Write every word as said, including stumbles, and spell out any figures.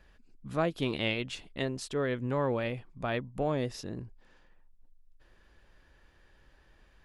Viking Age and Story of Norway by Boyesen.